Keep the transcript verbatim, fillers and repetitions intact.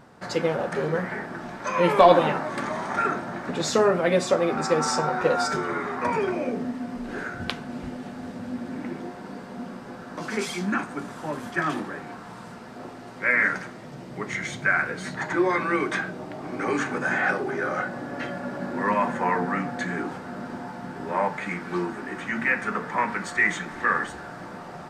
taking out that boomer. And he fall down. Which is sort of, I guess, starting to get these guys somewhat pissed. Okay, enough with falling down already. Man, what's your status? Still en route. Who knows where the hell we are? We're off our route, too. We'll all keep moving if you get to the pumping station first.